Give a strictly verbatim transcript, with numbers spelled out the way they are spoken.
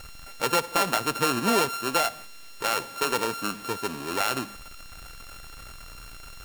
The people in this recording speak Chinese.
我说方法是可以落实的，哎，这个东西就是你的压力。